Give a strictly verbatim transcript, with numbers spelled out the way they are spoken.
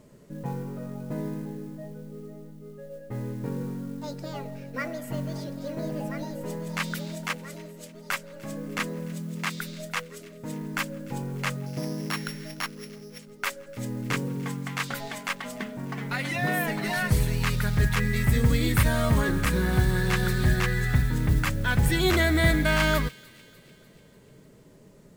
Hey Cam, mommy said that you give me this music. I've seen an end.